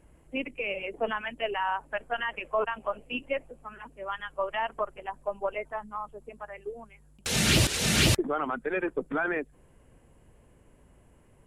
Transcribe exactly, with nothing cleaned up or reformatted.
decir que solamente las personas que cobran con tickets son las que van a cobrar porque las con boletas no recién para el lunes. ¿Van a mantener estos planes?